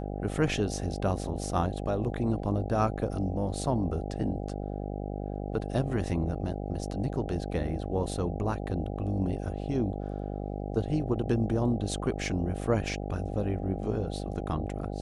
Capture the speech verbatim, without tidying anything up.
refreshes his dazzled sight by looking upon a darker and more sombre tint. But everything that met Mister Nickleby's gaze wore so black and gloomy a hue that he would have been beyond description refreshed by the very reverse of the contrast.